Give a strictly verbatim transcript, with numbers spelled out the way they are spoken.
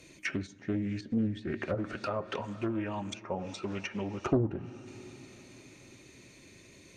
which was G's music overdubbed on Louis Armstrong's original recording.